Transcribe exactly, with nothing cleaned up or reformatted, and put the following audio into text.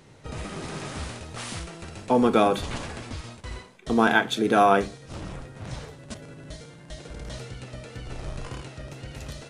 Oh my god. I might actually die.